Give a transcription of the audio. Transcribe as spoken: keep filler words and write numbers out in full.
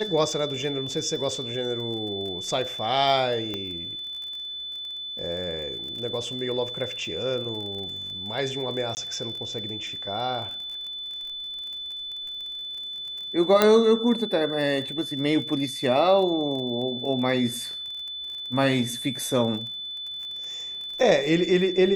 gosta, né, do gênero, não sei se você gosta do gênero sci-fi, é, negócio meio Lovecraftiano, mais de uma ameaça que você não consegue identificar. Eu, go- eu, eu curto até, é, tipo assim, meio policial ou, ou mais, mais ficção? É, ele, ele, ele